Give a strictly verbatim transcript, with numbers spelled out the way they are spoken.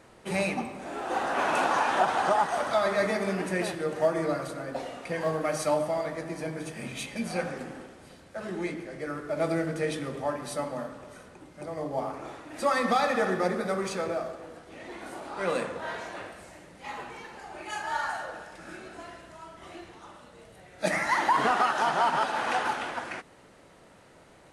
Came. uh, I gave an invitation to a party last night. Came over my cell phone. I get these invitations every, every week. I get a, another invitation to a party somewhere. I don't know why. So I invited everybody, but nobody showed up. Really?